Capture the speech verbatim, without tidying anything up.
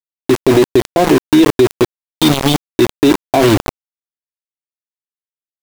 et ne laissait pas le dire de ce qui lui était arrivé.